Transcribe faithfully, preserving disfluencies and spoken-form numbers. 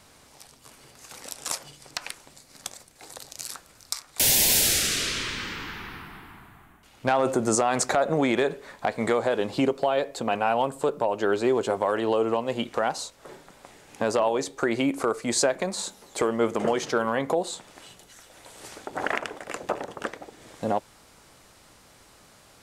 Now that the design's cut and weeded, I can go ahead and heat apply it to my nylon football jersey, which I've already loaded on the heat press. As always, preheat for a few seconds to remove the moisture and wrinkles. And I'll